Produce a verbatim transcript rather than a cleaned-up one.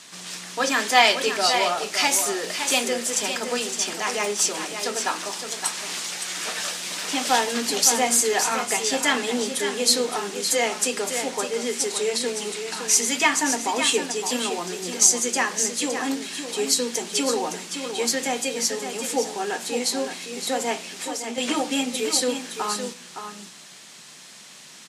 我想在这个我开始见证之前，可不可以请大家一起我们做个祷告？天父啊，那么主实在是啊，感谢赞美你，主耶稣啊，你在这个复活的日子，主耶稣你啊，十字架上的宝血洁净了我们，你的十字架上的救恩，主耶稣拯救了我们，主耶稣在这个时候你又复活了，主耶稣你坐在父神的右边，主耶稣啊啊。